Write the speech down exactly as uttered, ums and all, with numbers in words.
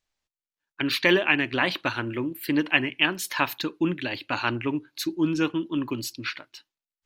Anstelle einer Gleichbehandlung findet eine ernsthafte Ungleichbehandlung zu unseren Ungunsten statt.